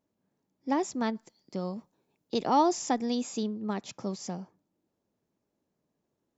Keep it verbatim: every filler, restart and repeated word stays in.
last month though it all suddenly seemed much closer